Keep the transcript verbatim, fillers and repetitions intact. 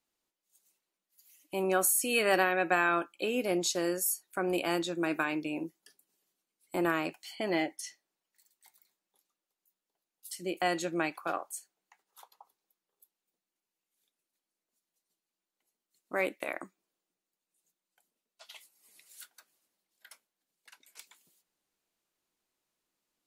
And you'll see that I'm about eight inches from the edge of my binding, and I pin it to the edge of my quilt. Right there.